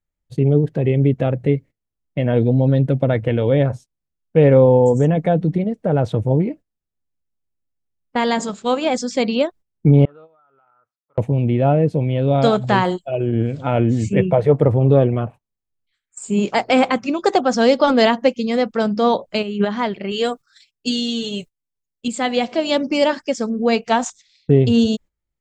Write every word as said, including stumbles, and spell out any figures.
Sí me gustaría invitarte en algún momento para que lo veas. Pero ven acá, ¿tú tienes talasofobia? Talasofobia, eso sería ¿Miedo a las profundidades o miedo a- al, total. al- al Sí. espacio profundo del mar? Sí, a, eh, ¿a ti nunca te pasó que cuando eras pequeño de pronto eh, ibas al río y, y sabías que habían piedras que son huecas Sí.